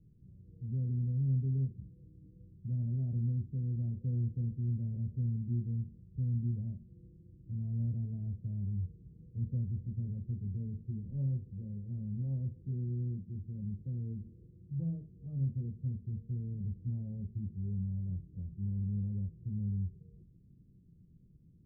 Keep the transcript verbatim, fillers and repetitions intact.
ready to handle it. Got a lot of naysayers out there thinking that I can't do this, can't do that, and all that. I laughed at them. They thought just because I took a day or two off that Aaron lost it, this, that, and the third. But I don't pay attention to the small people and all that stuff, you know what I mean? I got too many